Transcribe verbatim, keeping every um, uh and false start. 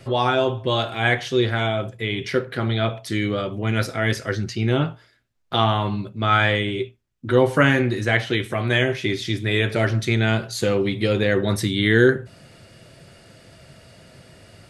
a while, but I actually have a trip coming up to uh, Buenos Aires, Argentina. Um, my girlfriend is actually from there. She's she's native to Argentina, so we go there once a year.